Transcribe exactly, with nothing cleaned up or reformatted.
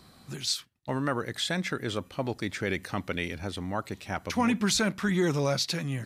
There's well, remember, Accenture is a publicly traded company. It has a market cap of twenty percent per year the last ten years.